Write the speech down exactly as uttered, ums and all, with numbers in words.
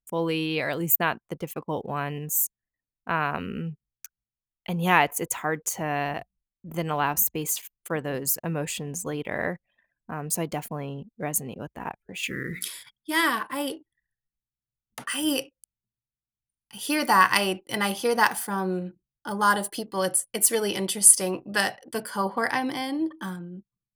fully, or at least not the difficult ones. Um, and yeah, it's it's hard to then allow space f- for those emotions later. Um, so I definitely resonate with that for sure. Yeah, I I hear that. I and I hear that from a lot of people. It's it's really interesting. The the cohort I'm in, um,